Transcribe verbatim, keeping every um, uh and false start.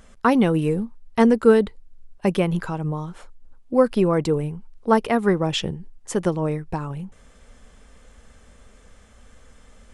I know you, and the good," again he cut him off, "work you are doing, like every Russian," said the lawyer, bowing.